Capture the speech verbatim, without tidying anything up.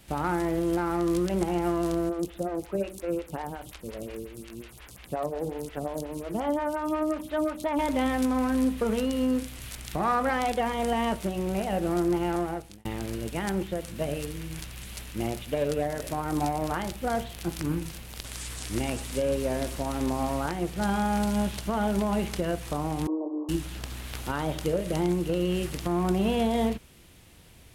Fine lonely now, so quickly passed away. Toll, toll the bell, so sad and mournfully. For bright eyed laughing little Nell of Narragansett Bay. Next day her form all lifeless, uh-huh. Next day her form all lifeless, was washed upon the beach. I stood and gazed upon it.